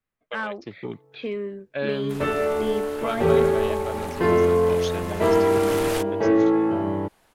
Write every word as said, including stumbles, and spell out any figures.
out to leave the